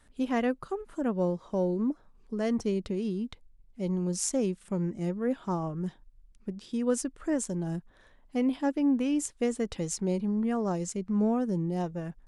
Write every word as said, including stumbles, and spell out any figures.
He had a comfortable home, plenty to eat, and was safe from every harm. But he was a prisoner, and having these visitors made him realize it more than ever.